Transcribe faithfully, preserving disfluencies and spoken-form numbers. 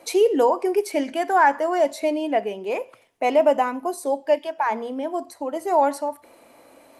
छील लो, क्योंकि छिलके तो आते हुए अच्छे नहीं लगेंगे। पहले बादाम को सोक करके पानी में, वो थोड़े से और सॉफ्ट